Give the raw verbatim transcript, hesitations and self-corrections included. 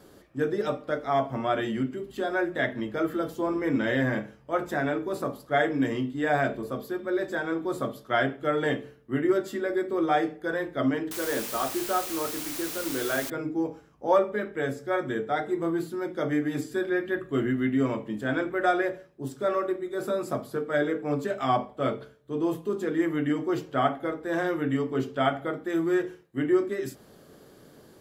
यदि अब तक आप हमारे यूट्यूब चैनल टेक्निकल फ्लक्स-वन में नए हैं और चैनल को सब्सक्राइब नहीं किया है तो सबसे पहले चैनल को सब्सक्राइब कर लें। वीडियो अच्छी लगे तो लाइक करें, कमेंट करें, साथ ही साथ नोटिफिकेशन बेल आइकन को ऑल पे प्रेस कर दे ताकि भविष्य में कभी भी इससे रिलेटेड कोई भी वीडियो हम अपनी चैनल पे डालें उसका नोटिफिकेशन सबसे पहले पहुंचे आप तक। तो दोस्तों चलिए वीडियो को स्टार्ट करते हैं। वीडियो को स्टार्ट करते हुए वीडियो के